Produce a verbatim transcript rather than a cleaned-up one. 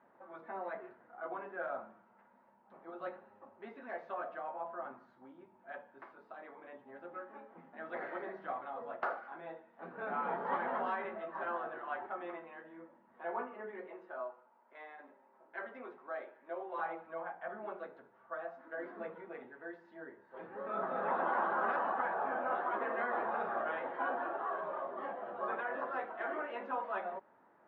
It was kind of like, I wanted to, it was like, basically I saw a job offer on Swede at the Society of Women Engineers at Berkeley, and it was like a women's job, and I was like, I'm in. Uh, so I applied at Intel, and they're like, come in and interview. And I went and interviewed at Intel, and everything was great. No life, no, ha everyone's like depressed, very, like you ladies, you're very serious. Like, we're not depressed, but they're nervous, right? So they're just like, everyone at Intel's like,